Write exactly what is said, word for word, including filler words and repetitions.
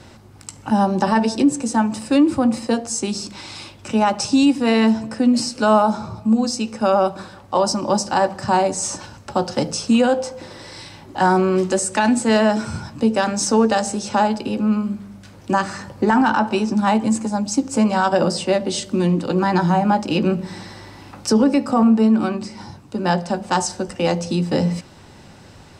Ähm, da habe ich insgesamt fünfundvierzig kreative Künstler, Musiker aus dem Ostalbkreis porträtiert. Ähm, das Ganze begann so, dass ich halt eben nach langer Abwesenheit, insgesamt siebzehn Jahre aus Schwäbisch Gmünd und meiner Heimat eben zurückgekommen bin und bemerkt habe, was für kreative